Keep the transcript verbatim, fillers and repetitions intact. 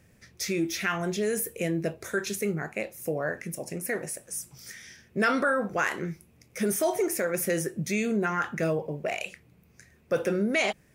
to challenges in the purchasing market for consulting services. Number one, consulting services do not go away, but the myth